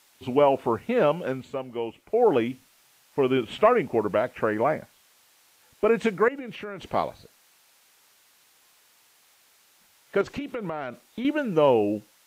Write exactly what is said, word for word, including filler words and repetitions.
well for him and some goes poorly for the starting quarterback, Trey Lance. But it's a great insurance policy. Because keep in mind, even though